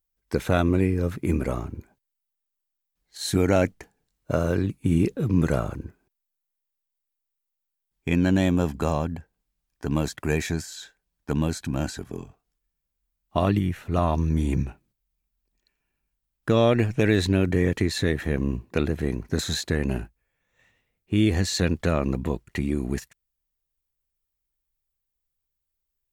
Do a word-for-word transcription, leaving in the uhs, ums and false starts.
the family of Imran. Surat Al-Imran. In the name of God, the most gracious, the most merciful. Alif Lam Mim. God, there is no deity save Him, the living, the sustainer. He has sent down the book to you with